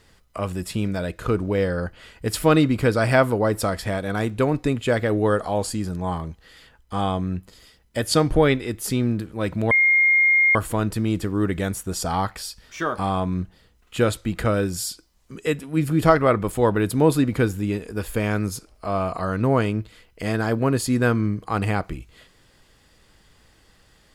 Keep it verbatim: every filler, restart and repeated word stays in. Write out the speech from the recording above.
of the team that I could wear. It's funny because I have a White Sox hat, and I don't think, Jack, I wore it all season long. Um, at some point, it seemed like more, more fun to me to root against the Sox. Sure. Um, just because it, we've we talked about it before, but it's mostly because the the fans uh, are annoying, and I want to see them unhappy.